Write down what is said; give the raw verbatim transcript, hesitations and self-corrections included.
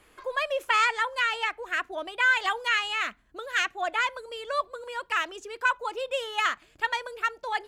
กูไม่มีแฟนแล้วไงอ่ะกูหาผัวไม่ได้แล้วไงอ่ะมึงหาผัวได้มึงมีลูกมึงมีโอกาสมีชีวิตครอบครัวที่ดีอ่ะทำไมมึงทำตัว